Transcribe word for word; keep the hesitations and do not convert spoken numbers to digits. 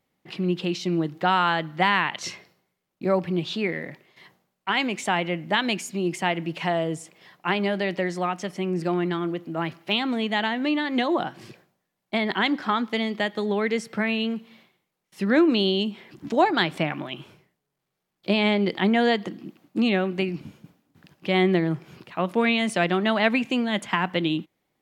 communication with God that you're open to hear. I'm excited. That makes me excited because I know that there's lots of things going on with my family that I may not know of. And I'm confident that the Lord is praying through me for my family. And I know that, you know, they, again, they're California, so I don't know everything that's happening.